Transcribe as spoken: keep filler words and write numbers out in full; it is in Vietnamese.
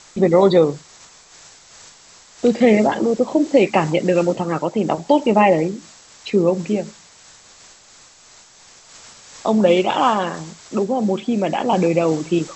Steven Rogers. Tôi thề với bạn luôn, tôi không thể cảm nhận được là một thằng nào có thể đóng tốt cái vai đấy trừ ông kia. Ông đấy đã là đúng là một khi mà đã là đời đầu thì